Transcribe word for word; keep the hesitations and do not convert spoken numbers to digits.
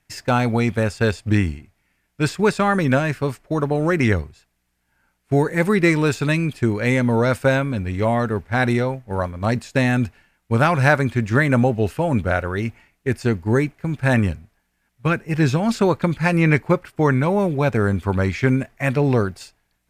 Skywave S S B, the Swiss Army knife of portable radios. For everyday listening to A M or F M in the yard or patio or on the nightstand without having to drain a mobile phone battery, it's a great companion. But it is also a companion equipped for NOAA weather information and alerts